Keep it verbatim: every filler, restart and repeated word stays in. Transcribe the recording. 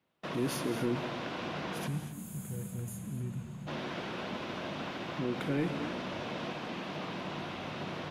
Yes, okay. Sim, okay, that's middle. Okay.